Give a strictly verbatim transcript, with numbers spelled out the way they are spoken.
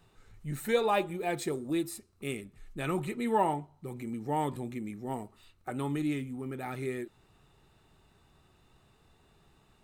You feel like you at your wit's end. Now, don't get me wrong. Don't get me wrong. Don't get me wrong. I know many of you women out here